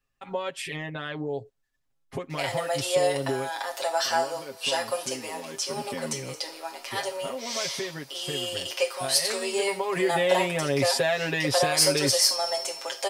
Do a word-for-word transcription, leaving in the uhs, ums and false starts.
much, and I will put my heart and soul into it. Ha trabajado ya con T V A veintiuno, con T V A twenty-one Academy, yeah, one of my favorite, favorite y que construye una práctica que para nosotros es sumamente importante.